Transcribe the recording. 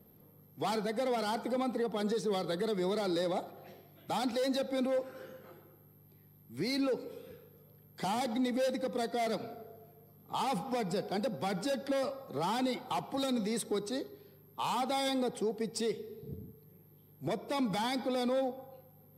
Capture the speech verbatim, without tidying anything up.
వారి దగ్గర వారి ఆర్థిక మంత్రిగా పనిచేసిన వారి దగ్గర వివరాలు లేవా? దాంట్లో ఏం చెప్పిండ్రు? వీళ్ళు కాగ్ నివేదిక ప్రకారం ఆఫ్ బడ్జెట్ అంటే బడ్జెట్లో రాని అప్పులను తీసుకొచ్చి ఆదాయంగా చూపించి మొత్తం బ్యాంకులను